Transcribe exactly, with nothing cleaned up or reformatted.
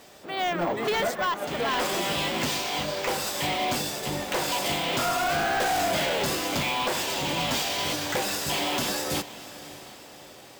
Mir genau. Viel Spaß gemacht.